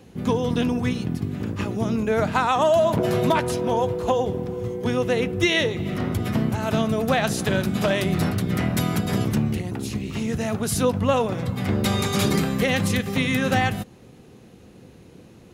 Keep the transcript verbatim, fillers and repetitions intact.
Golden wheat, I wonder how much more coal will they dig out on the western plain? Can't you hear that whistle blowing? Can't you feel that